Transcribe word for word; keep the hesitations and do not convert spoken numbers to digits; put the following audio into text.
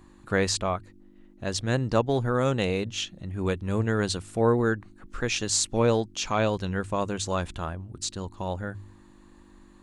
Greystock, as men double her own age, and who had known her as a forward, capricious, spoiled child in her father's lifetime, would still call her.